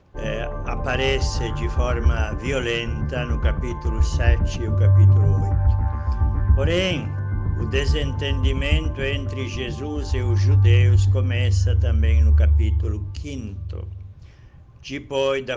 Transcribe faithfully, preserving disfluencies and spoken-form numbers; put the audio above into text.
eh, aparece de forma violenta no capítulo sete e o capítulo oito. Porém, o desentendimento entre Jesus e os judeus começa também no capítulo quinto. Depois da